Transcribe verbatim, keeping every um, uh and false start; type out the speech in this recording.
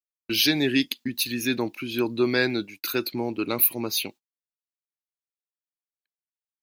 générique utilisé dans plusieurs domaines du traitement de l'information.